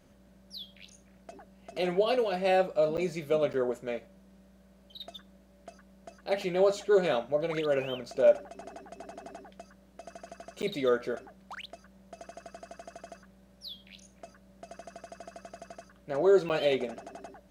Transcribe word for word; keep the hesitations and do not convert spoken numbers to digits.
And why do I have a lazy villager with me? Actually, you know what? Screw him. We're going to get rid of him instead. Keep the archer. Now, where's my Aegon?